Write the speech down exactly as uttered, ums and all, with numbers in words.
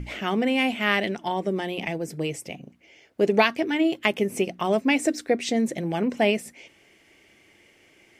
how many I had and all the money I was wasting. With Rocket Money, I can see all of my subscriptions in one place